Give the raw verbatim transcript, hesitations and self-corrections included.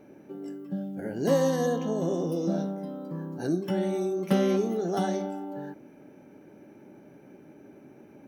For a little luck and bringing life